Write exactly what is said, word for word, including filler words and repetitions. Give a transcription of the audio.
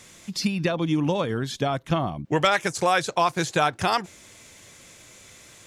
T W lawyers dot com. We're back at sly's office dot com.